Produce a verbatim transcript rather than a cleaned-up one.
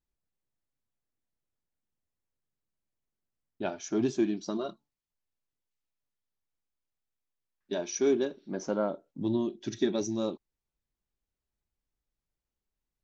Ya şöyle söyleyeyim sana. Ya şöyle mesela bunu Türkiye bazında